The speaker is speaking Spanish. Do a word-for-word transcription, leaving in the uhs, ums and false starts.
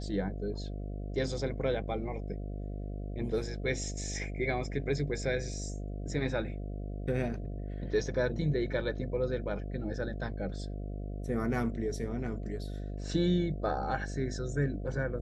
Sí, ya, entonces, y eso sale por allá para el norte. Entonces, pues, digamos que el presupuesto a veces se me sale. Entonces toca tin- dedicarle tiempo a los del bar que no me salen tan caros. Se van amplios, se van amplios. Sí, parce, esos del, o sea, los